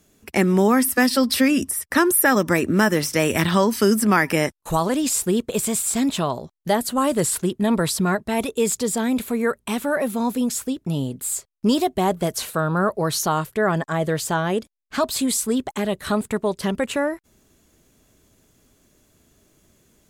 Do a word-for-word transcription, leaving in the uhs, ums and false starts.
and more special treats. Come celebrate Mother's Day at Whole Foods Market. Quality sleep is essential. That's why the Sleep Number Smart Bed is designed for your ever-evolving sleep needs. Need a bed that's firmer or softer on either side? Helps you sleep at a comfortable temperature?